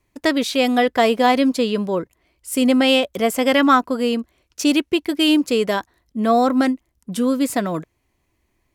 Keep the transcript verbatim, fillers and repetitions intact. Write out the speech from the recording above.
യഥാർത്ഥ വിഷയങ്ങൾ കൈകാര്യം ചെയ്യുമ്പോൾ സിനിമയെ രസകരമാക്കുകയും ചിരിപ്പിക്കുകയും ചെയ്ത നോർമൻ ജൂവിസണോട്